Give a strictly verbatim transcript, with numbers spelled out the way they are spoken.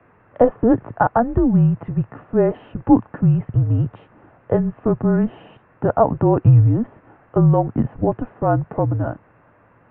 Efforts are underway to refresh Boat Quay's image and refurbish the outdoor areas along its waterfront promenade.